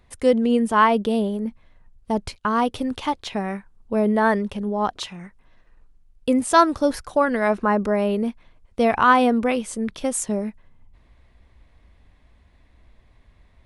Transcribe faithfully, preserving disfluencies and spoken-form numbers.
Good means I gain, that I can catch her where none can watch her. In some close corner of my brain, there I embrace and kiss her.